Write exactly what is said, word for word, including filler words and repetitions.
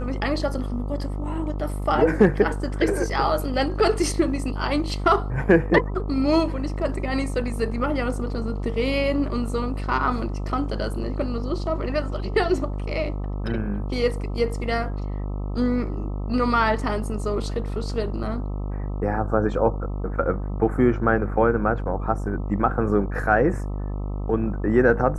mich angeschaut und oh Gott, wow, what the fuck, rastet richtig aus. Und dann konnte ich nur diesen Einschau-Move und ich konnte gar nicht so diese, die machen ja auch so manchmal so drehen und so ein Kram und ich konnte das nicht. Ich konnte nur so schauen und ich war so, okay, mhm. okay jetzt, jetzt wieder mh, normal tanzen, so Schritt für Schritt, ne? Ja, was ich auch, wofür ich meine Freunde manchmal auch hasse, die machen so einen Kreis und jeder tanzt